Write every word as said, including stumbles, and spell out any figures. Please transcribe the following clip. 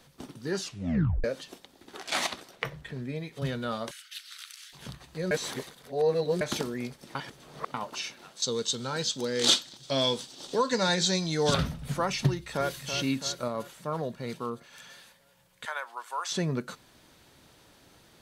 this will fit, conveniently enough, in this little accessory pouch. So it's a nice way of organizing your freshly cut sheets of thermal paper, kind of reversing the